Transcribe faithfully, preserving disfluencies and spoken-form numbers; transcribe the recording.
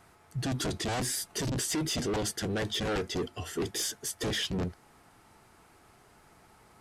Due to this, Tin City lost a majority of its stations.